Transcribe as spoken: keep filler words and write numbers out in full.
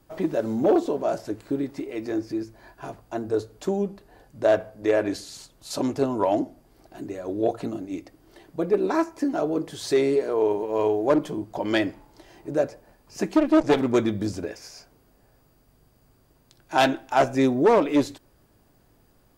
happy that most of our security agencies have understood that there is something wrong and they are working on it. But the last thing I want to say or, or want to comment is that security is everybody's business. And as the world is